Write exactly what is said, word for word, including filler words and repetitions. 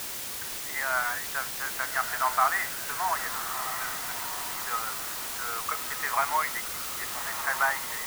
Et, euh, et tu as bien fait d'en parler, justement, il y a ce souci de, de, de, de, comme c'était vraiment une équipe qui descendait très bas et qui